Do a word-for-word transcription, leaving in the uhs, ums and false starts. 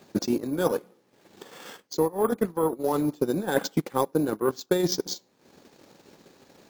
in milli. So in order to convert one to the next, you count the number of spaces.